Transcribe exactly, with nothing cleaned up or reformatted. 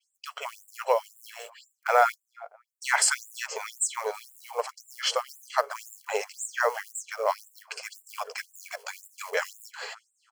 أنا أحسن نياتي إن يوم يوم ما فتحت أشتغل حد من هيئتي كتير أوي كده كتير جدا جدا يوم بيعمل